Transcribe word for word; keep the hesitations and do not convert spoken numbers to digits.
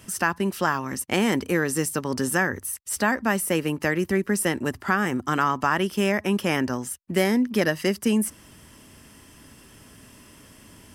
stopping flowers, and irresistible desserts. Start by saving thirty-three percent with Prime on all body care and candles. Then get a fifteen